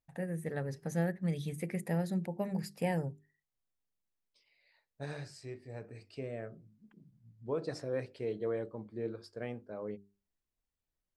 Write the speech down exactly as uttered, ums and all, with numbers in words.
desde la vez pasada que me dijiste que estabas un poco angustiado. Ah, sí, fíjate, es que vos ya sabes que yo voy a cumplir los treinta hoy.